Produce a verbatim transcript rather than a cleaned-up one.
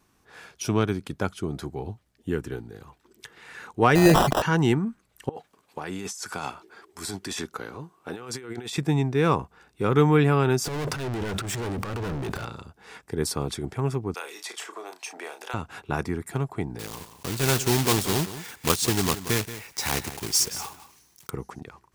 주말에 듣기 딱 좋은 두 곡 이어드렸네요. 와이에스타님, 어? 와이에스가 무슨 뜻일까요? 안녕하세요. 여기는 시드니인데요. 여름을 향하는 서머타임이라 두 시간이 빠르답니다. 그래서 지금 평소보다 일찍 출근을 준비하느라 라디오를 켜놓고 있네요. 언제나 좋은 방송, 멋진 음악들 잘 듣고 있어요. 그렇군요.